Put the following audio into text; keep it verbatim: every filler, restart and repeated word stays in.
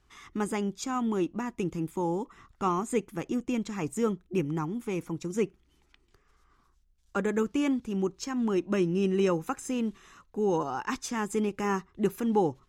mà dành cho mười ba tỉnh, thành phố có dịch và ưu tiên cho Hải Dương, điểm nóng về phòng chống dịch. Ở đợt đầu tiên, thì một trăm mười bảy nghìn liều vaccine của AstraZeneca được phân bổ